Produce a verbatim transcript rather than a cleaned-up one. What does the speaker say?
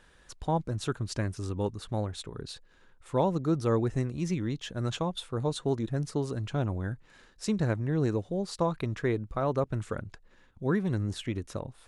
Its pomp and circumstances about the smaller stores. For all the goods are within easy reach, and the shops for household utensils and chinaware seem to have nearly the whole stock in trade piled up in front, or even in the street itself.